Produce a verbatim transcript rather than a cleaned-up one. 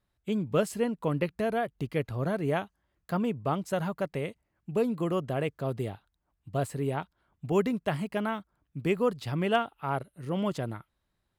ᱤᱧ ᱵᱟᱥ ᱨᱮᱱ ᱠᱚᱱᱰᱟᱠᱴᱚᱨᱟᱜ ᱴᱤᱠᱤᱴ ᱦᱚᱨᱟ ᱨᱮᱭᱟᱜ ᱠᱟᱹᱢᱤ ᱵᱟᱝ ᱥᱟᱨᱦᱟᱣ ᱠᱟᱛᱮ ᱵᱟᱹᱧ ᱜᱚᱲᱚ ᱫᱟᱲᱮ ᱠᱟᱣᱫᱮᱭᱟ ᱾ ᱵᱟᱥ ᱨᱮᱭᱟᱜ ᱵᱳᱨᱰᱤᱝ ᱛᱟᱦᱮᱸ ᱠᱟᱱᱟ ᱵᱮᱜᱚᱨ ᱡᱷᱟᱢᱮᱞᱟ ᱟᱨ ᱨᱚᱢᱚᱪ ᱟᱱᱟᱜ ᱾